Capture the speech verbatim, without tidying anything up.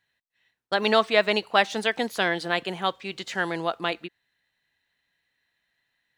Let me know if you have any questions or concerns, and I can help you determine what might be